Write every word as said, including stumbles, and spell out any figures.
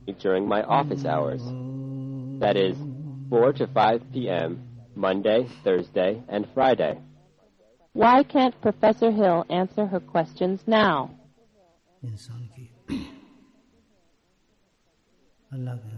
during my office hours. That is, four to five p m Monday, Thursday, and Friday. Why can't Professor Hill answer her questions now?